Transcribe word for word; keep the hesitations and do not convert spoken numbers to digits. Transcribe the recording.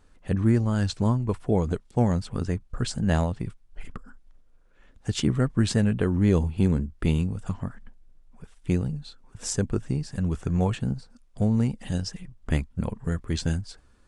had realized long before that Florence was a personality of paper, that she represented a real human being with a heart, with feelings, with sympathies, and with emotions only as a banknote represents